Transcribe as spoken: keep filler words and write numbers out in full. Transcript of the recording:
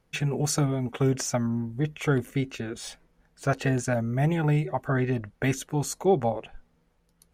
The version also includes some retro features, such as a manually operated baseball scoreboard.